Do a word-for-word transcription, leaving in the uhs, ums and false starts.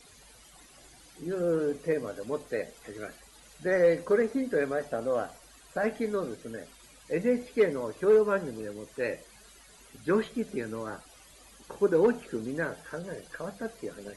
いうテーマでもって書きました。で、これヒントを得ましたのは、最近のですね、エヌエイチケー の教養番組でもって、常識っていうのは、ここで大きくみんな考えが変わったっていう話